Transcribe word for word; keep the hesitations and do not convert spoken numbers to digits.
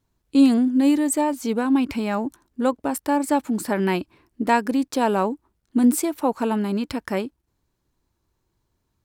इं नैरोजा जिबा मायथाइयाव ब्लकबास्टार जाफुंसारनाय दागड़ी चालआव मोनसे फाव खालामनायनि थाखाय।